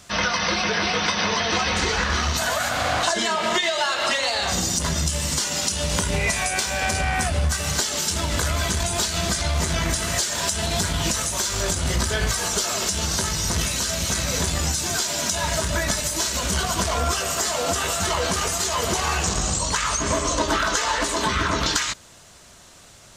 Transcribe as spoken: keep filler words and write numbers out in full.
How y'all feel out there? Let's go, let's go, let's go.